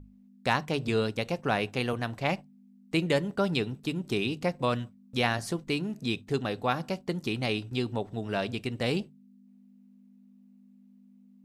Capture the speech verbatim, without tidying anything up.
Cả cây dừa và các loại cây lâu năm khác tiến đến có những chứng chỉ carbon và xúc tiến việc thương mại hóa các tín chỉ này như một nguồn lợi về kinh tế.